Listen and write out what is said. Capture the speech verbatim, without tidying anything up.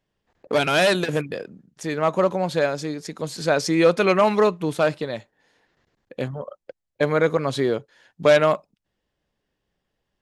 Bueno, él defendió. Sí, no me acuerdo cómo sea. Si, si, o sea, si yo te lo nombro, tú sabes quién es. Es, mu- es muy reconocido. Bueno,